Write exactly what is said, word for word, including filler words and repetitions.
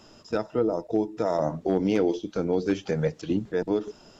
Se află la cota o mie o sută nouăzeci de metri, pe vârf